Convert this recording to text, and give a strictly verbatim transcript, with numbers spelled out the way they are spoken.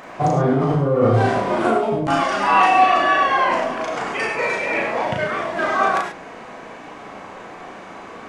by number